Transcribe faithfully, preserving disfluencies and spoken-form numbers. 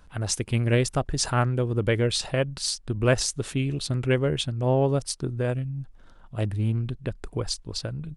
And as the king raised up his hand over the beggars' heads to bless the fields and rivers and all that stood therein, I dreamed that the quest was ended.